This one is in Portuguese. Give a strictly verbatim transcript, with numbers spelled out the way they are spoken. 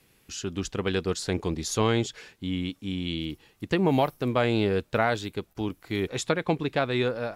dos trabalhadores sem condições e, e, e tem uma morte também uh, trágica, porque a história é complicada. Uh,